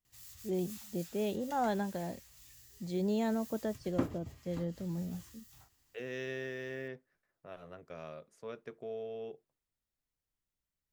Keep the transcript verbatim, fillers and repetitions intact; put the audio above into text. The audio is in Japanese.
で出て、今はなんかジュニアの子たちが歌ってると思います。えー、あ、なんか、そうやってこ